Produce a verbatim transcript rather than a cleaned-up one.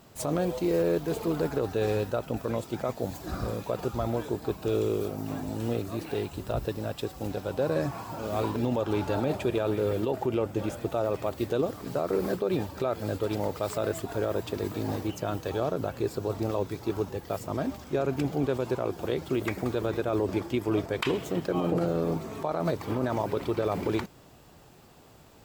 Clasament e destul de greu de dat un pronostic acum, cu atât mai mult cu cât nu există echitate din acest punct de vedere, al numărului de meciuri, al locurilor de disputare al partidelor, dar ne dorim, clar ne dorim o clasare superioară celei din ediția anterioară, dacă e să vorbim la obiectivul de clasament, iar din punct de vedere al proiectului, din punct de vedere al obiectivului pe club, suntem în parametri, nu ne-am abătut de la politic.